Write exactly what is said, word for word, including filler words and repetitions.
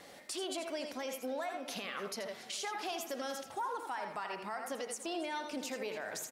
strategically placed leg cam to showcase the most qualified body parts of its female contributors.